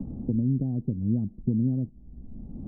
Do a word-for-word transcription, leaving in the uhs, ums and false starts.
我们应该要怎么样？我们要